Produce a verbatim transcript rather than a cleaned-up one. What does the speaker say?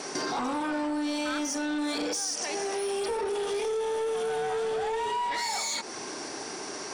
always a mystery to me.